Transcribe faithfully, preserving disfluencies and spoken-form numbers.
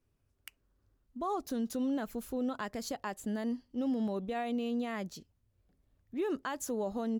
Ball tuntum na fufu no akɛhyɛ atena no mu ma obiara n'ani agye. Wiem ate wɔ hɔ